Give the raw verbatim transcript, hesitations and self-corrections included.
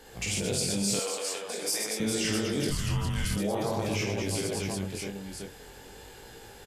consciousness, and so I think the same thing is true of music. More computational music, more computational music.